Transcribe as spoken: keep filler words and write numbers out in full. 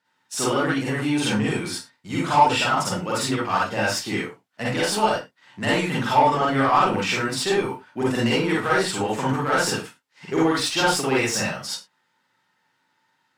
Celebrity interviews or news, you call the shots on what's in your podcast queue. And guess what? Now you can call them on your auto insurance too, with the Name Your Price tool from Progressive. It works just the way it sounds.